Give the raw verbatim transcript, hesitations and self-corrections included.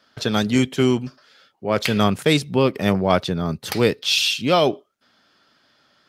Watching on YouTube, watching on Facebook, and watching on Twitch. Yo.